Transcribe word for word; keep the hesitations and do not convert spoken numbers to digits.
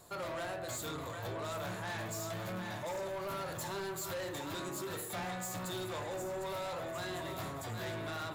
A rabbit took a whole lot of hats, a whole lot of time spent looking through the facts. It took a whole lot of planning to make my